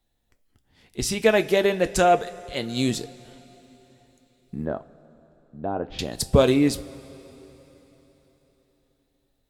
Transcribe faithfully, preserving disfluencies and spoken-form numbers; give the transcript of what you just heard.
Is he going to get in the tub and use it? No, not a chance. But he is